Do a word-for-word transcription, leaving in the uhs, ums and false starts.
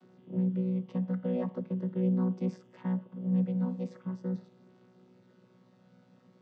maybe category after category, no this kind, maybe no this classes.